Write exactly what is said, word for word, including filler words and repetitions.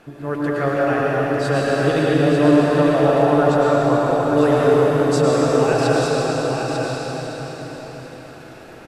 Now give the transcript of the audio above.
North Dakota, I said, getting to know North Dakota owners are really important, so